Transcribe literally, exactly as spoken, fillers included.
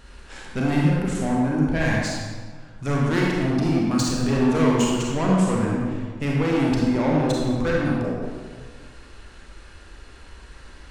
than they had performed in the past, though great indeed must have been those which won for them a way into the almost impregnable